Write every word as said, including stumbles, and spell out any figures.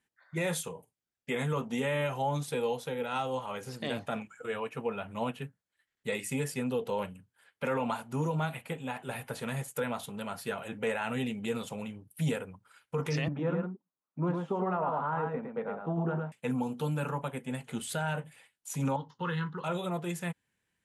Y eso, tienes los diez once doce grados, a veces se tira Sí, hasta nueve ocho por las noches, y ahí sigue siendo otoño. Pero lo más duro, man, es que la- las estaciones extremas son demasiado. El verano y el invierno son un infierno, porque el sí, invierno no es solo la bajada de temperatura, el montón de ropa que tienes que usar, sino, por ejemplo, algo que no te dicen